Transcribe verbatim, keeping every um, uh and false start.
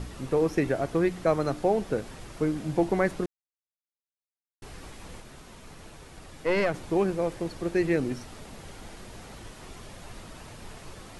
Então, ou seja, a torre que estava na ponta foi um pouco mais pro... É, as torres elas estão se protegendo. Isso